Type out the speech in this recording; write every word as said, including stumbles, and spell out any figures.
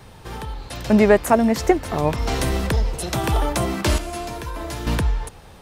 Und die Bezahlung stimmt auch.